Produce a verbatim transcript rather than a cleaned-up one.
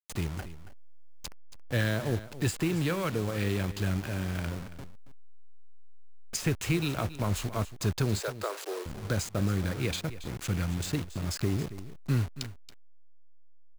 STIM. Eh, och det STIM gör då är egentligen eh, se till att man får, att tonsättaren får bästa möjliga ersättning för den musik man har skrivit. Mm.